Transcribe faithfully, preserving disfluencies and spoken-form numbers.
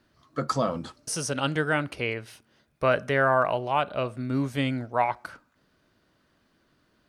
But cloned. This is an underground cave, but there are a lot of moving rock